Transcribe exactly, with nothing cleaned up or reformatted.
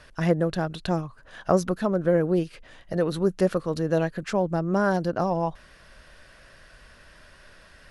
I had no time to talk. I was becoming very weak, and it was with difficulty that I controlled my mind at all.